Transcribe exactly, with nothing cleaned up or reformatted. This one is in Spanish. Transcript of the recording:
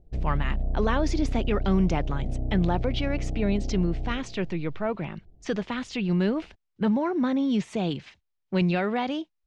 format allows you to set your own deadlines and leverage your experience to move faster through your program. So the faster you move, the more money you save. When you're ready,